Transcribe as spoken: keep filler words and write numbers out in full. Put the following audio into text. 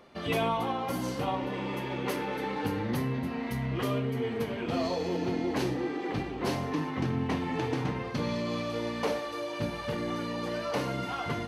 家常轮流，